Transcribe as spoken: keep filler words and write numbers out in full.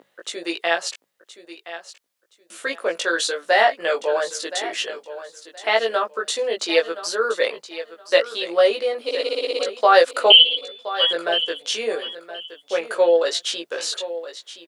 to the est, to the est. Frequenters of that noble institution had an opportunity of observing that he laid in his supply of coal in the month of June, when coal is cheapest.